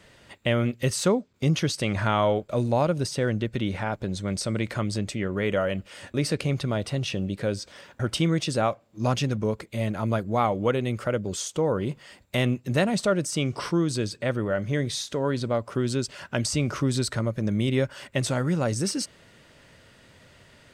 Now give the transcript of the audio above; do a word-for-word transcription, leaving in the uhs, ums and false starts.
And it's so interesting how a lot of the serendipity happens when somebody comes into your radar. And Lisa came to my attention because her team reaches out, launching the book, and I'm like, wow, what an incredible story. And then I started seeing cruises everywhere. I'm hearing stories about cruises. I'm seeing cruises come up in the media. And so I realized this is